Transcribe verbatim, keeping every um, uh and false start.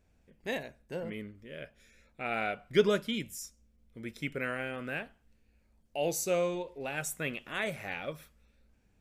Yeah, duh. I mean, yeah. Uh, Good Luck Eads. We'll be keeping our eye on that. Also, last thing I have,